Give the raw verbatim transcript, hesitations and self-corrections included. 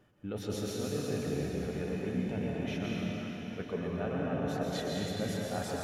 Los asesores de la directorio de Limited Edition recomendaron a los accionistas hacer